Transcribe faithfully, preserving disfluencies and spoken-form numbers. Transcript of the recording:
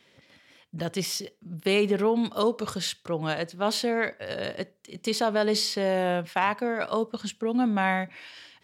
Dat is wederom opengesprongen. Het was er, uh, het, het is al wel eens uh, vaker opengesprongen, maar